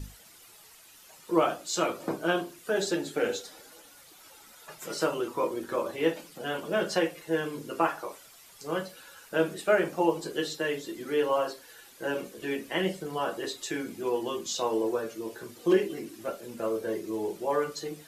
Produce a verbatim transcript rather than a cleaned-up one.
Right, so um, first things first, let's have a look what we've got here. Um, I'm going to take um, the back off. Right, um, it's very important at this stage that you realise um, doing anything like this to your lunch sole or wedge will completely invalidate your warranty